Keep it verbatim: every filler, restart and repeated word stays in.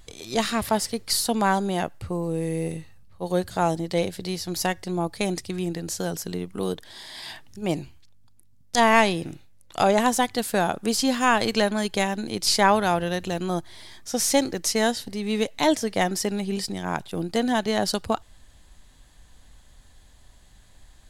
Jeg har faktisk ikke så meget mere på, øh, på ryggraden i dag, fordi som sagt, den marokkanske vin, den sidder altså lidt i blodet. Men der er en, og jeg har sagt det før, hvis I har et eller andet, I gerne, et shout-out eller et eller andet, så send det til os, fordi vi vil altid gerne sende en hilsen i radioen. Den her, det er altså på